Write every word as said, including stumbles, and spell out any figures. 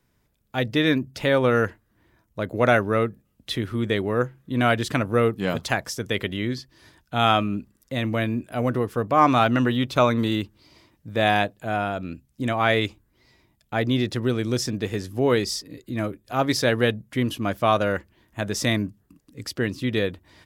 I didn't tailor like what I wrote to who they were. You know, I just kind of wrote yeah. a text that they could use. Um, and when I went to work for Obama, I remember you telling me that, um, you know, I I needed to really listen to his voice. You know, obviously I read Dreams from My Father, had the same experience you did.